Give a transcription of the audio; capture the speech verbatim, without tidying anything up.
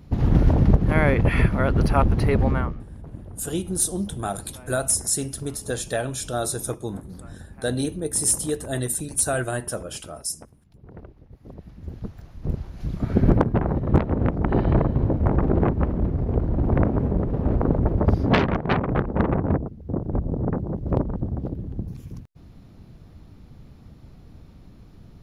Alright, we're at the top of Table Mountain. Friedens- und Marktplatz sind mit der Sternstraße verbunden. Daneben existiert eine Vielzahl weiterer Straßen.